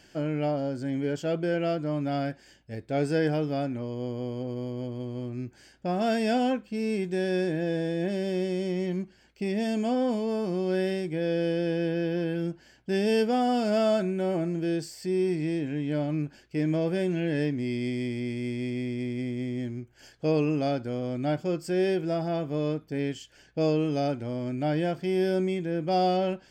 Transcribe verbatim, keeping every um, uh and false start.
rising v'yashaber Adonai et arzei halvanon v'yarkidem ki emo egel Levanon v'Sirion kemo ben remim Kol Adonai chotzev lahavot esh Kol Adonai yachil midbar